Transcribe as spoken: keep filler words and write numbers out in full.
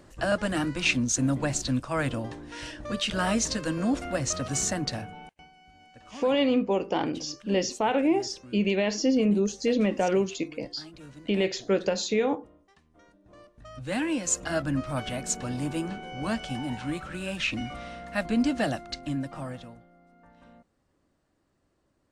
urban ambitions in the Western Corridor, which lies to the northwest of the centre. Foren importants les fargues i diverses indústries metal·lúrgiques i l'explotació. Various urban projects for living, working and recreation have been developed in the corridor.